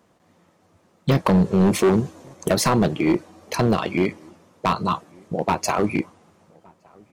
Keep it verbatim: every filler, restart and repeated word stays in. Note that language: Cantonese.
一共五款，有三文魚、吞拿魚、白鰻和八爪魚